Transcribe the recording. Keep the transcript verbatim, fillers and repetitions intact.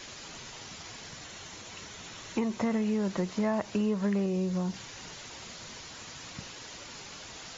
Интервью Дудя и Ивлеева.